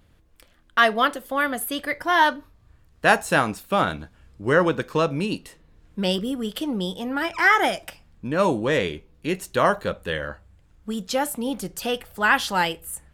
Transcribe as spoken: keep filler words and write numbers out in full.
I want to form a secret club. That sounds fun. Where would the club meet? Maybe we can meet in my attic. No way. It's dark up there. We just need to take flashlights.